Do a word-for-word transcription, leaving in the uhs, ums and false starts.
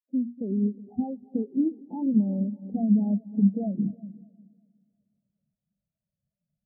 to see how for each animal turned out to break.